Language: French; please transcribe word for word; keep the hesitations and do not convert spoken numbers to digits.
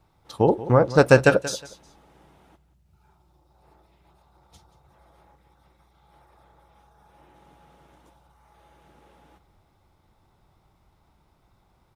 Trop? Ouais, ça t'intéresse?